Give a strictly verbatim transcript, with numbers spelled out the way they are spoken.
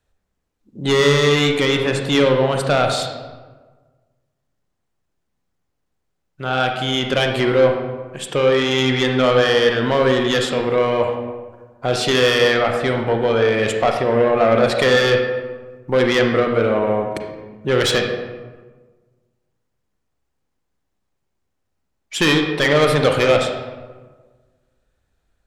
Yay, ¿qué dices, tío? ¿Cómo estás? Nada, aquí tranqui, bro. Estoy viendo a ver el móvil y eso, bro. A ver si le vacío un poco de espacio, bro. La verdad es que voy bien, bro, pero yo qué sé. Sí, tengo doscientos gigas.